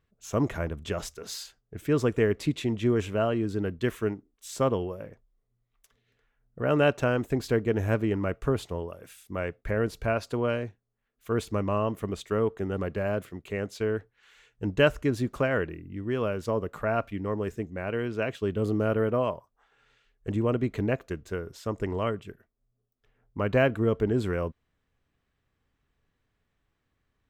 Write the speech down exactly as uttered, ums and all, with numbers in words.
some kind of justice. It feels like they are teaching Jewish values in a different, subtle way. Around that time, things started getting heavy in my personal life. My parents passed away. First my mom from a stroke, and then my dad from cancer. And death gives you clarity. You realize all the crap you normally think matters actually doesn't matter at all. And you want to be connected to something larger. My dad grew up in Israel.